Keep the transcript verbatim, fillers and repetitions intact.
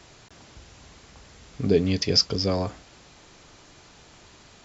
да нет я сказала